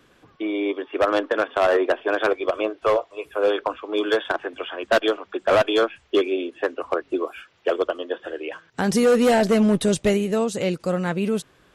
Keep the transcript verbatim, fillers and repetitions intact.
y principalmente nuestra dedicación es al equipamiento de consumibles a centros sanitarios, hospitalarios y centros colectivos, y algo también de hostelería. Han sido días de muchos pedidos. El coronavirus